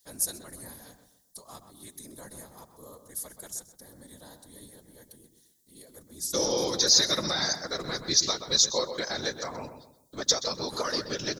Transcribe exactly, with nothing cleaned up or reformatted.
Pension बढ़िया है, तो आप ये तीन गाड़ियाँ आप प्रेफर कर सकते हैं। मेरी राय तो यही है भैया कि ये अगर बीस तो जैसे अगर मैं अगर मैं बीस लाख में स्कॉर्पियो लेता हूँ, मैं चाहता हूँ वो गाड़ी पे ले